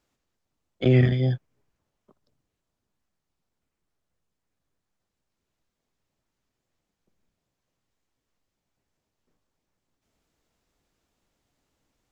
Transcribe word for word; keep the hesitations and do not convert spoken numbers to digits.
Iya, iya.